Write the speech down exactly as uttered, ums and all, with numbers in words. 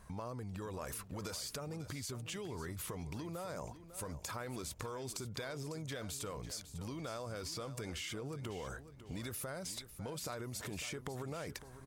Mom in your life with a stunning piece of jewelry from Blue Nile. From timeless pearls to dazzling gemstones, Blue Nile has something she'll adore. Need it fast? Most items can ship overnight.